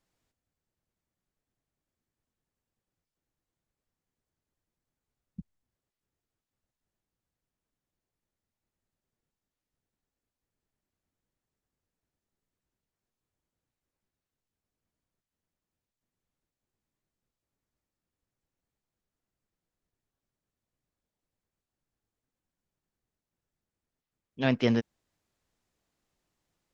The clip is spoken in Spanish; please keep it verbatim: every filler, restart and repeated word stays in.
No entiendo.